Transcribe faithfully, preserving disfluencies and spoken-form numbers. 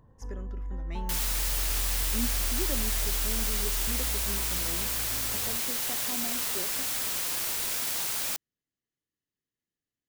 respirando profundamente. Inspira muito profundo e expira profundo também, até você se acalmar um pouco.